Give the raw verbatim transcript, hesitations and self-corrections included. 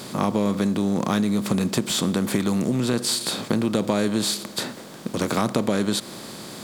Aber wenn du einige von den Tipps und Empfehlungen umsetzt, wenn du dabei bist oder gerade dabei bist,